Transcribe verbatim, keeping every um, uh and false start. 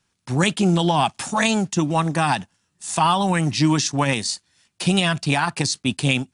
breaking the law, praying to one God, following Jewish ways. King Antiochus became